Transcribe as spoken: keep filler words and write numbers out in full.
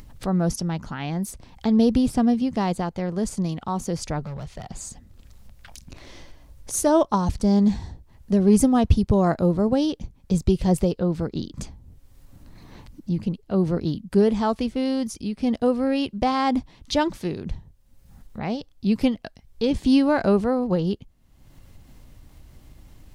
for most of my clients. And maybe some of you guys out there listening also struggle with this. So often, the reason why people are overweight is because they overeat. You can overeat good, healthy foods. You can overeat bad junk food, right? You can, if you are overweight,